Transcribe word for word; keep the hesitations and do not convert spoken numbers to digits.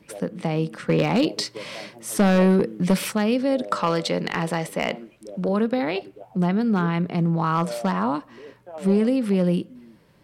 that they create. So the flavoured collagen, as I said, waterberry, lemon lime and wildflower, really, really